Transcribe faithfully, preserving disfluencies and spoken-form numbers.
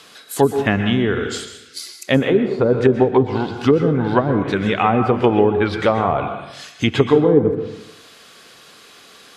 for ten years. And Asa did what was good and right in the eyes of the Lord his God. He took away the